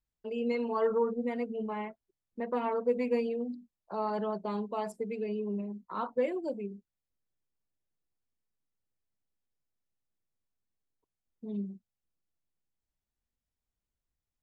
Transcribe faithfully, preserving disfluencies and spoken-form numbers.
दिल्ली में mall road भी मैंने घूमा है। मैं पहाड़ों पे भी गई हूँ। अ, रोहतांग पास पे भी गई हूँ मैं। आप गए हो कभी? हम्म।